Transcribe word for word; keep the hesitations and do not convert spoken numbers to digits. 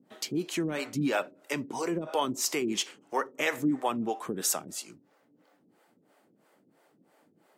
Take your idea and put it up on stage where everyone will criticize you.